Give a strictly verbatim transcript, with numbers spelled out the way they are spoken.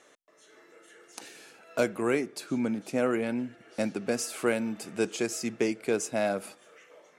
A great humanitarian and the best friend the Jessie Bakers have.